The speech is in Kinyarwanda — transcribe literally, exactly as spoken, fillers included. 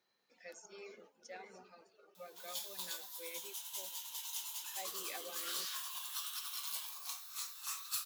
akazi byamuhabagaho ntabwo yari ko hari abantu